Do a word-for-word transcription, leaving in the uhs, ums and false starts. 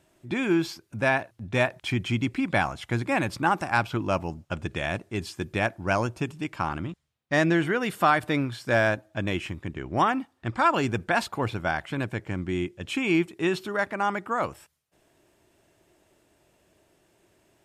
reduce that debt to G D P balance. Because again, it's not the absolute level of the debt. It's the debt relative to the economy. And there's really five things that a nation can do. One, and probably the best course of action, if it can be achieved, is through economic growth.